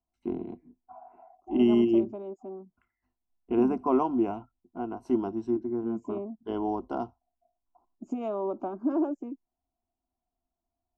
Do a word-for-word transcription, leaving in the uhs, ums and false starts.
que tenga mucha Y diferencia. en- eres de Colombia, Ana, sí, más dijiste que eres de, Col- Sí, de Bogotá. sí, de Bogotá, sí.